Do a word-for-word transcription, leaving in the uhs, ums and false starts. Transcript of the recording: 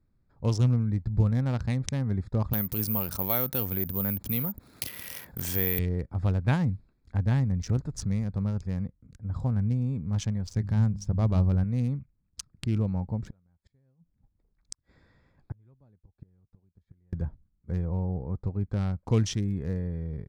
עוזרים להם להתבונן על החיים שלהם ולפתוח להם פריזמה רחבה יותר ולהתבונן פנימה. ו... אבל עדיין, עדיין, אני שואל את עצמי, את אומרת לי, אני, נכון, אני, מה שאני עושה כאן, סבבה, אבל אני, כאילו המקום של המאפשר, אני לא בא לפה כאוטוריטה של ידע, או אוטוריטה כלשהי אה,